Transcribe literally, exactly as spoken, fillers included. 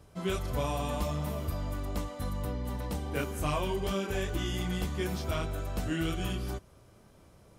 wird wahr. Der Zauber der ewigen Stadt für dich